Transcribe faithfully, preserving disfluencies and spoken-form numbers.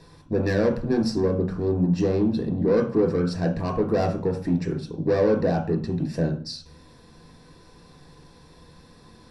The narrow peninsula between the James and York Rivers had topographical features well adapted to defense.